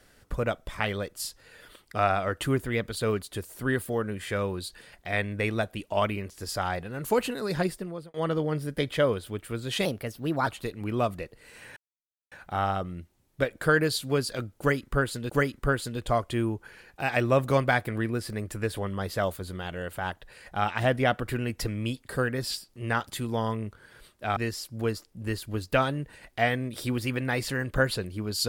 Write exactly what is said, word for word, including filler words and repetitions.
put up pilots uh, or two or three episodes to three or four new shows, and they let the audience decide. And unfortunately, Heistin wasn't one of the ones that they chose, which was a shame because we watched it and we loved it. Um, but Curtis was a great person, a great person to talk to. I, I love going back and re-listening to this one myself, as a matter of fact. Uh, I had the opportunity to meet Curtis not too long Uh, this was this was done, and he was even nicer in person. He was